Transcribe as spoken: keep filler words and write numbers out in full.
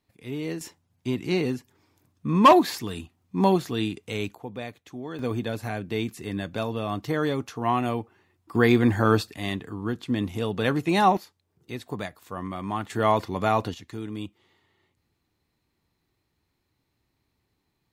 It is, it is mostly, mostly a Quebec tour, though he does have dates in uh, Belleville, Ontario, Toronto, Gravenhurst, and Richmond Hill. But everything else is Quebec, from uh, Montreal to Laval to Chicoutimi.